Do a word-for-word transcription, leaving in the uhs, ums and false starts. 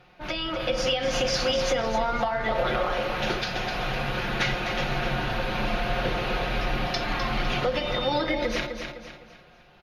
It's the Embassy Suites in Lombard, Illinois. Look at, we'll look at this. this